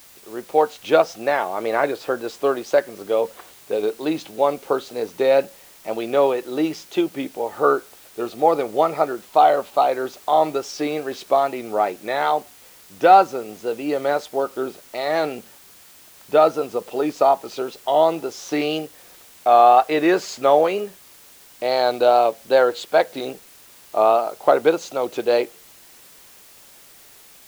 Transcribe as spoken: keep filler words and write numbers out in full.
reports just now, I mean, I just heard this thirty seconds ago, that at least one person is dead, and we know at least two people hurt. There's more than one hundred firefighters on the scene responding right now. Dozens of E M S workers and dozens of police officers on the scene. Uh, it is snowing, and uh, they're expecting uh, quite a bit of snow today.